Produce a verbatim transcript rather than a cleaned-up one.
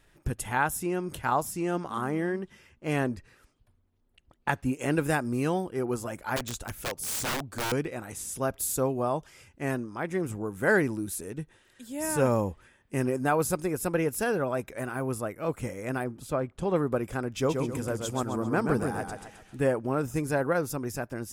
potassium, calcium, iron, and at the end of that meal, it was like I just I felt so good and I slept so well, and my dreams were very lucid. Yeah. So and, and that was something that somebody had said. They're like, and I was like, okay. And I so I told everybody kind of joking because I just wanted to remember, remember that, that that one of the things I had read was somebody sat there and